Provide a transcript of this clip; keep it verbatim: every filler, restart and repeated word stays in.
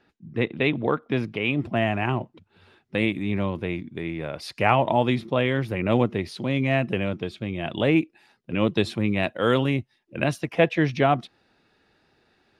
they, they work this game plan out. They, you know, they, they uh, scout all these players. They know what they swing at. They know what they swing at late. They know what they swing at early. And that's the catcher's job.